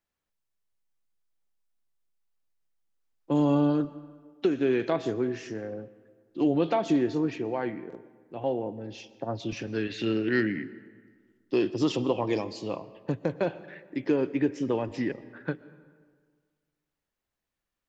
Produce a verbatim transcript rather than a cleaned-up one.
呃，对对对，大学会学，我们大学也是会学外语的，然后我们当时选的也是日语，对，可是全部都还给老师了，一个一个字都忘记了。